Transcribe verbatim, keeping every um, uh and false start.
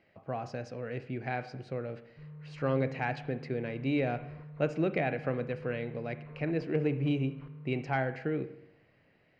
process, or if you have some sort of strong attachment to an idea, let's look at it from a different angle. Like, can this really be the entire truth?